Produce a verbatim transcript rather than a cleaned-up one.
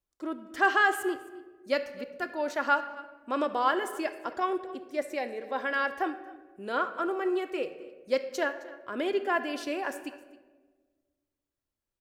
क्रुद्धः अस्मि यत् वित्तकोषः मम बालस्य अकौण्ट् इत्यस्य निर्वहणार्थं न अनुमन्यते, यच्च अमेरिकादेशे अस्ति।